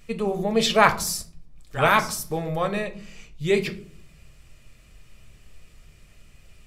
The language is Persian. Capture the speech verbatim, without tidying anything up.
دومش رقص. رقص به عنوان یک